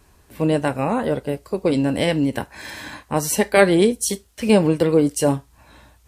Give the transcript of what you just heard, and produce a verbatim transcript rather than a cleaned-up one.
분에다가 이렇게 크고 있는 애입니다. 아주 색깔이 짙게 물들고 있죠.